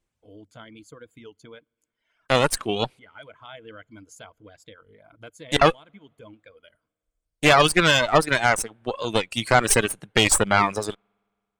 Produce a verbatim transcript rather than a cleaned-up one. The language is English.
old-timey sort of feel to it. Oh, that's cool. Yeah, I would highly recommend the Southwest area. That's it. Yeah. A lot of people don't go there. Yeah, I was gonna, I was gonna ask, like, what, like you kind of said it's at the base of the mountains. I was gonna